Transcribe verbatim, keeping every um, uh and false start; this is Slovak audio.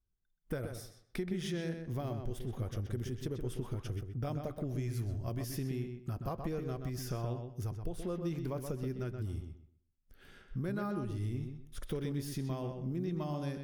Teraz, kebyže vám poslucháčom, kebyže tebe poslucháčovi dám takú výzvu, aby si mi na papier napísal za posledných dvadsaťjeden dní mená ľudí, s ktorými si mal minimálne